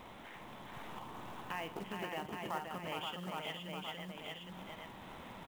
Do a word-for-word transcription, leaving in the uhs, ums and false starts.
I, this is a death proclamation.